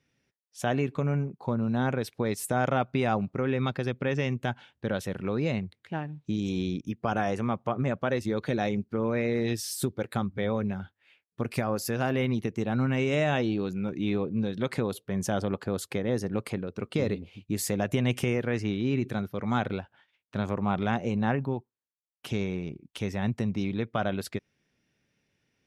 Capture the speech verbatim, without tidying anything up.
salir con, un, con una respuesta rápida a un problema que se presenta, pero hacerlo bien. Claro. Y, y para eso me ha, me ha parecido que la impro es súper campeona, porque a vos te salen y te tiran una idea y, vos no, y no es lo que vos pensás o lo que vos querés, es lo que el otro quiere. Uh-huh. Y usted la tiene que recibir y transformarla, transformarla en algo que, que sea entendible para los que